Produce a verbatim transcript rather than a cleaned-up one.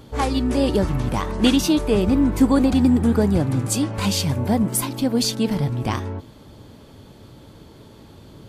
한림대역입니다. 내리실 때에는 두고 내리는 물건이 없는지 다시 한번 살펴보시기 바랍니다.